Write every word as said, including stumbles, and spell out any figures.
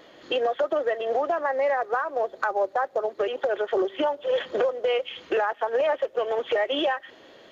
Y nosotros de ninguna manera vamos a votar por un proyecto de resolución donde la Asamblea se pronunciaría